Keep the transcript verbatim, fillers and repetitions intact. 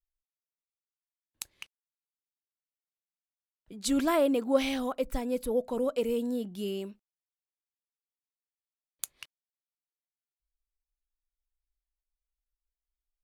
Julai nĩguo heho ĩtanyĩtwo gũkorwo ĩrĩ nyingĩ.